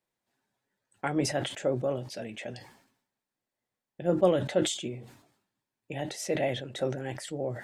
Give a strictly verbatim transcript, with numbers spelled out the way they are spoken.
Armies had to throw bullets at each other. If a bullet touched you, you had to sit out until the next war.